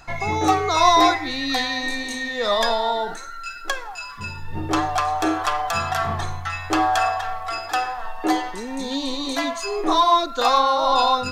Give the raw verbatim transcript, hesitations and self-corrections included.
那有你知道的。